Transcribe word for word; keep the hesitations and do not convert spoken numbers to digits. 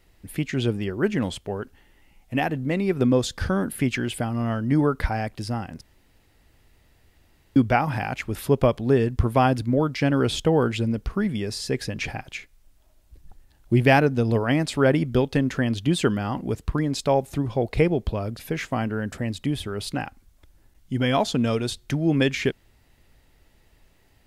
and features of the original Sport, and added many of the most current features found on our newer kayak designs. The new bow hatch with flip-up lid provides more generous storage than the previous six inch hatch. We've added the Lowrance-ready built-in transducer mount with pre-installed through-hole cable plugs, fish finder, and transducer of snap. You may also notice dual midship